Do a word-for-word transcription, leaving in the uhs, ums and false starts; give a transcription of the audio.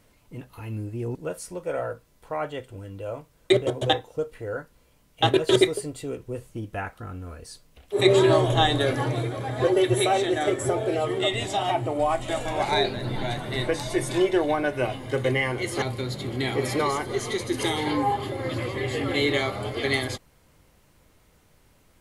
in iMovie. Let's look at our project window. We have a little clip here, and let's just listen to it with the background noise. Fictional kind of. But they decided to take something out. It is on have to watch the whole island, but it's, but it's neither one of the the bananas. It's not those two. No, it's, it's not. Just, it's just its own made-up banana.